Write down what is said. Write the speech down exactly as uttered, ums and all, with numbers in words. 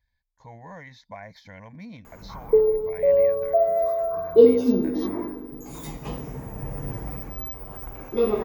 coerced by external means, by the sword or by any other uh, means of that sort.